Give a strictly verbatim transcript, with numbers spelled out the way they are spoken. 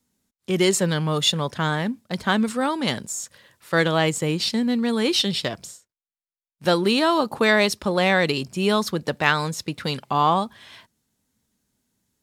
It is an emotional time, a time of romance, fertilization, and relationships. The Leo-Aquarius polarity deals with the balance between all